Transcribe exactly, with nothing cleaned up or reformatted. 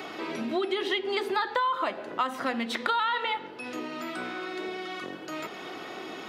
Будешь жить не с Натахой, а с хомячками.